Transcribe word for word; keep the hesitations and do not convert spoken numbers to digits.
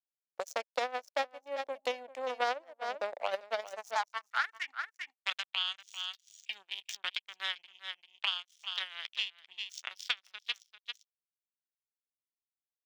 The sector has continued to do too well, even though oil prices have been rising for the past few weeks, particularly in the past uh, eight weeks or so. So just, so just